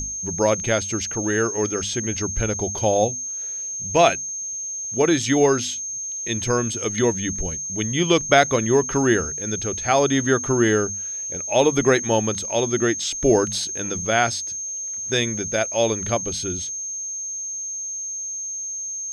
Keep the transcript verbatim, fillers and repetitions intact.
of a broadcaster's career or their signature pinnacle call. But what is yours in terms of your viewpoint? When you look back on your career and the totality of your career and all of the great moments, all of the great sports, and the vast thing that that all encompasses,